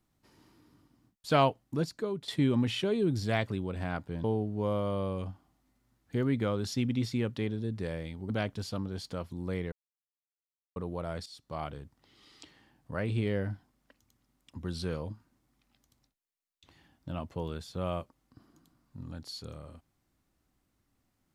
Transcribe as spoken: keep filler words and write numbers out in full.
So let's go to, I'm going to show you exactly what happened. So uh, here we go. The C B D C update of the day. We'll go back to some of this stuff later. Go to what I spotted. Right here, Brazil. Then I'll pull this up. Let's, uh,